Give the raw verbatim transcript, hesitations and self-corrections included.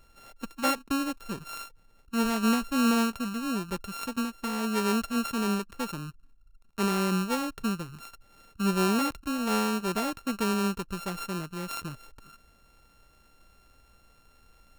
If that be the case, you have nothing more to do but to signify your intention in the prison, and I am well convinced you will not be long without regaining the possession of your smith.